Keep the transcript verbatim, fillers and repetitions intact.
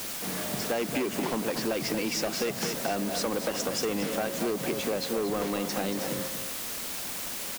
Today, beautiful complex of lakes in East Sussex, um, some of the best I've seen in fact, real picturesque, real well maintained.